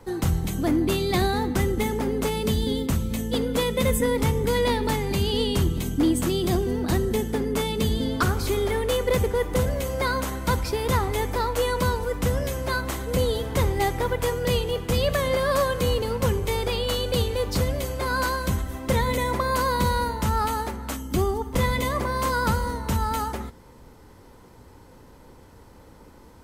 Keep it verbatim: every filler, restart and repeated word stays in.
వందిలా బంధముందని ఇంద్రధనుసు రంగుల మళ్ళీ నీ స్నేహం అందుతుందని ఆశల్లోనే బ్రతుకుతున్నా అక్షరాల కావ్యమవుతున్నా నీ కళ్ళ కపటం లేని ప్రేమలో నేను ఒంటరై నిలుచున్నా ప్రాణమా ఓ ప్రాణమా